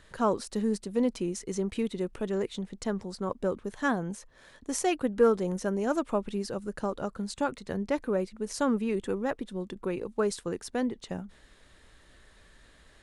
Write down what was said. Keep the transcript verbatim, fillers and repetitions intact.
cults to whose divinities is imputed a predilection for temples not built with hands, the sacred buildings and the other properties of the cult are constructed and decorated with some view to a reputable degree of wasteful expenditure.